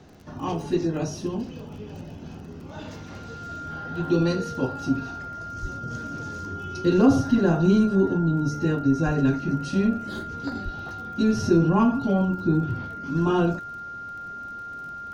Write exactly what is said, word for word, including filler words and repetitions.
en fédération du domaine sportif. Et lorsqu'il arrive au ministère des Arts et de la Culture, il se rend compte que malgré